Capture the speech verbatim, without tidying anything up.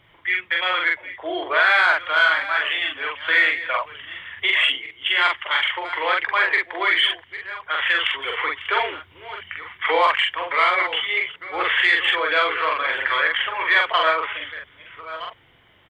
não tem nada a ver com curva, ah, tá, imagino, eu sei e tal. Enfim, tinha a parte folclórica, mas depois a censura foi tão forte, tão brava, que você, se olhar os jornais daquela época, você não vê a palavra assim.